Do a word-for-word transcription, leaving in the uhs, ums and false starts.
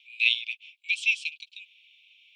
내일에 nga si isang katong